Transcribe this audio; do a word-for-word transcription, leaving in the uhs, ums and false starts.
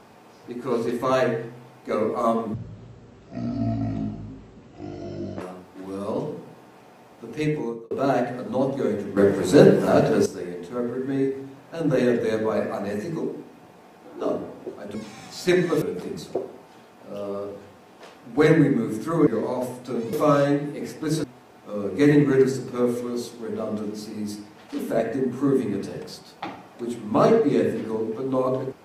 Because if I go, um, well, the people at the back are not going to represent that as they interpret me, and they are thereby unethical. No, I don't simply don't think so. Uh, when we move through it, you're often define explicit, uh, getting rid of superfluous redundancies, in fact improving a text, which might be ethical, but not